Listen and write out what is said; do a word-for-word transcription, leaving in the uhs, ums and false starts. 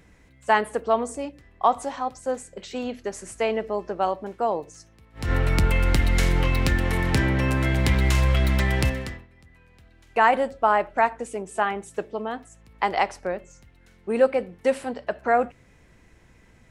Science diplomacy also helps us achieve the Sustainable Development Goals. Guided by practicing science diplomats and experts, we look at different approaches